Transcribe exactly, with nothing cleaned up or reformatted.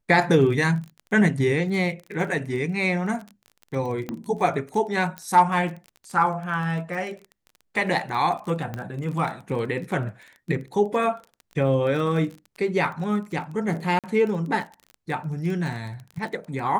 Ca từ nha, rất là dễ nghe, rất là dễ nghe luôn đó. Rồi khúc vào điệp khúc nha, sau hai sau hai cái cái đoạn đó tôi cảm nhận được như vậy. Rồi đến phần điệp khúc á, trời ơi, cái giọng á, giọng rất là tha thiết luôn các bạn. Giọng hình như là hát giọng gió